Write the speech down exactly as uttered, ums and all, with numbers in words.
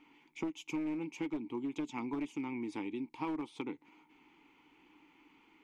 숄츠 총리는 최근 독일제 장거리 순항 미사일인 타우러스를